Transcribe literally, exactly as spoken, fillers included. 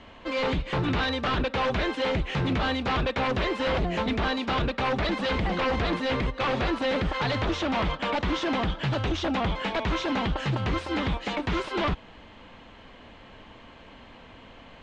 Nyumbani bambe kaubenze, nyumbani bambe kaubenze, nyumbani bambe kaubenze, kaubenze, kaubenze. Allez touche-moi, touche-moi, touche-moi, touche-moi, doucement, doucement.